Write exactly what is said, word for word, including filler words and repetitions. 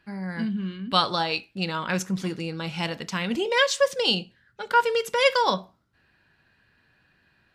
Mm-hmm. But like, you know, I was completely in my head at the time, and he matched with me on Coffee Meets Bagel.